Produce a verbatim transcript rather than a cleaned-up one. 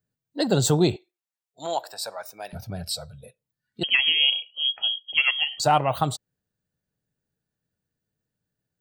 نقدر نسويه مو وقتها سبعة ثمانية أو ثمانية تسعة بالليل الساعة أربعة خمسة